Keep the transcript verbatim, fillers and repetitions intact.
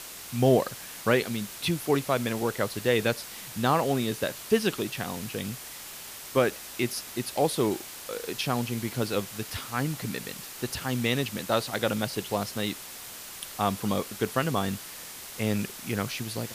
more, right? I mean, two forty-five minute workouts a day, that's not only is that physically challenging, but it's it's also uh, challenging because of the time commitment, the time management. That's, I got a message last night um, from a, a good friend of mine, and, you know, she was like,